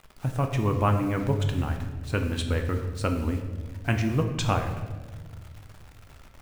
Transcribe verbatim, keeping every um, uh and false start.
"I thought you were binding your books tonight," said Miss Baker, suddenly, "and you look tired."